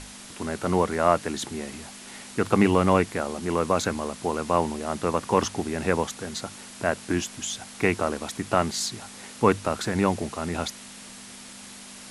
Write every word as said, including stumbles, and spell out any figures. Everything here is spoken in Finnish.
nuoria aatelismiehiä, jotka milloin oikealla, milloin vasemmalla puolen vaunuja antoivat korskuvien hevostensa, päät pystyssä, keikailevasti tanssia, voittaakseen jonkunkaan ihasta.